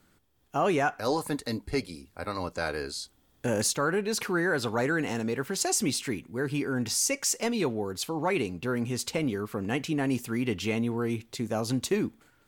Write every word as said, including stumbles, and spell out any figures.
Oh, yeah. Elephant and Piggy. I don't know what that is. Uh, started his career as a writer and animator for Sesame Street, where he earned six Emmy Awards for writing during his tenure from nineteen ninety-three to January two thousand two.